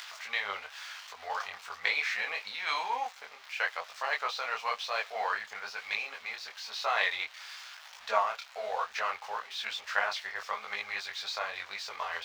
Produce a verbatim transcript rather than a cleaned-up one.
afternoon. For more information, you can check out the Franco Center's website, or you can visit Maine Music Society dot org. John Courtney, Susan Trasker here from the Maine Music Society, Lisa Myers